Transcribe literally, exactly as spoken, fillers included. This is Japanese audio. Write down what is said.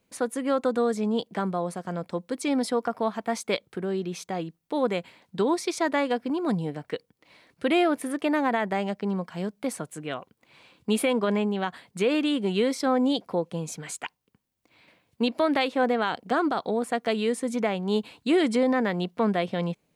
卒業と同時にガンバ大阪のトップチーム昇格を果たしてプロ入りした一方で、同志社大学にも入学。プレーを続けながら大学にも通って卒業。にせんごねんには J リーグ優勝に貢献しました。日本代表ではガンバ大阪ユース時代に ユーじゅうなな 日本代表に